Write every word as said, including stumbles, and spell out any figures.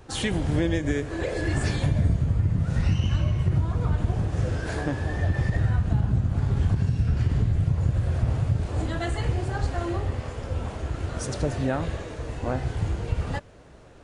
Je suis, vous pouvez m'aider. Oui, je vais essayer. C'est bien passé le concert, je t'ai un mot ? Ça se passe bien, ouais.